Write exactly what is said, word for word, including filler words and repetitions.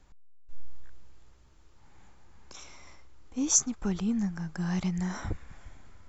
песни полина гагарина